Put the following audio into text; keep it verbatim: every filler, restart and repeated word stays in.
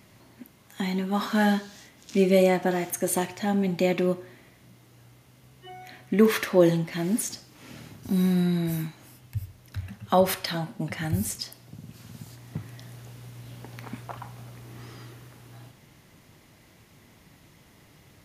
Eine Woche, wie wir ja bereits gesagt haben, in der du Luft holen kannst, mm, auftanken kannst.